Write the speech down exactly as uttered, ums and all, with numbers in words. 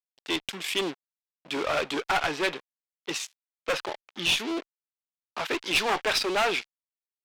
c'est tout le film de A, de A à Z. Et parce qu'il joue, en fait, il joue un personnage